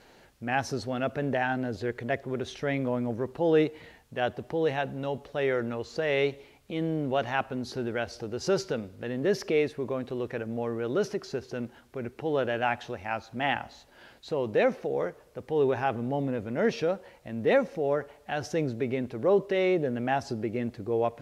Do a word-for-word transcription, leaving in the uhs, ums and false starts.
Masses went up and down as they're connected with a string going over a pulley, that the pulley had no play or no say in what happens to the rest of the system. But in this case, we're going to look at a more realistic system with a pulley that actually has mass. So therefore, the pulley will have a moment of inertia, and therefore, as things begin to rotate and the masses begin to go up